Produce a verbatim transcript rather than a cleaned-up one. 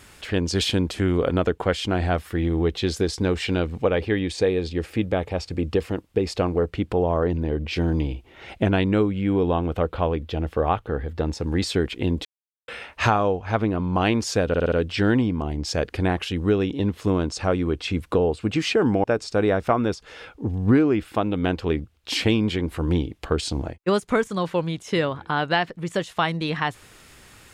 transition to another question I have for you, which is this notion of what I hear you say is your feedback has to be different based on where people are in their journey. And I know you, along with our colleague Jennifer Acker, have done some research into how having a mindset, a journey mindset, can actually really influence how you achieve goals. Would you share more of that study? I found this really fundamentally changing for me personally. It was personal for me too. Uh, that research finding has